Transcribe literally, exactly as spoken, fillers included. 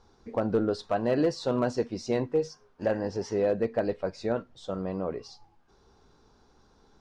Cuando los paneles son más eficientes, las necesidades de calefacción son menores.